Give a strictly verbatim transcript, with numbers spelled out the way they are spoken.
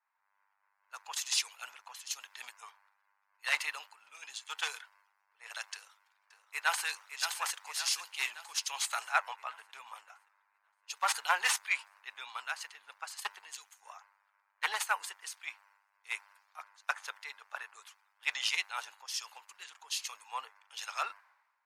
la Constitution, la nouvelle Constitution de deux mille un. Il a été donc l'un des auteurs, les rédacteurs. Et dans, ce, et dans cette Constitution, qui est une Constitution standard, on parle de deux mandats. Je pense que dans l'esprit des deux mandats, c'était de ne pas se sécuriser au pouvoir. Dès l'instant où cet esprit est accepté de part et d'autre, rédigé dans une Constitution comme toutes les autres Constitutions du monde en général,